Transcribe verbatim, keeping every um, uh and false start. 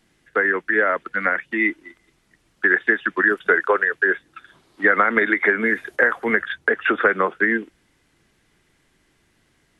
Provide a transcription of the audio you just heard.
στα οποία από την αρχή οι υπηρεσίες του Υπουργείου Εξωτερικών, οι οποίες, για να είμαι ειλικρινής, έχουν εξ, εξουθενωθεί.